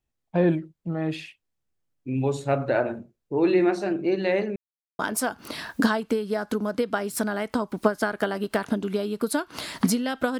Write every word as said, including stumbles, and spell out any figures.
حلو ماشي. بص هبدأ أنا، تقول لي مثلا إيه العلم भन्छ। घाइते यात्रुमध्ये बाइस जनालाई थप उपचारका लागि काठमाडौँ ल्याइएको छ। जिल्ला प्रहरी